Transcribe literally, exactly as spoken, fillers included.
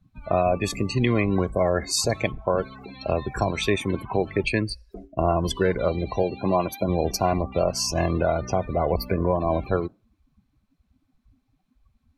Uh, just continuing with our second part of the conversation with the Cold Kitchens. Uh, it was great of Nicole to come on and spend a little time with us and uh, talk about what's been going on with her.